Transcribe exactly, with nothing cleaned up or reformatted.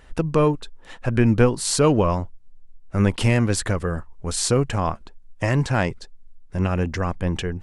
The boat had been built so well, and the canvas cover was so taut and tight that not a drop entered.